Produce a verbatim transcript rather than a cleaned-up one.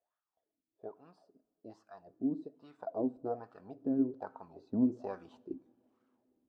Für uns ist eine positive Aufnahme der Mitteilung der Kommission sehr wichtig.